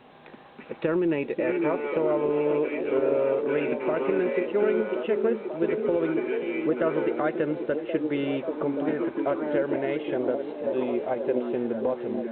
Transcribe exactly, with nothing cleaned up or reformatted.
terminate aircraft, so I will uh, read the parking and securing checklist with the following, with all of the items that should be completed at termination. That's the items in the bottom.